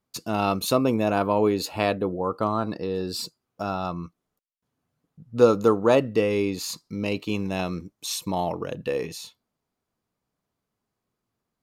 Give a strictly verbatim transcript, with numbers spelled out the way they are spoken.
um, something that I've always had to work on is um, the the red days, making them small red days.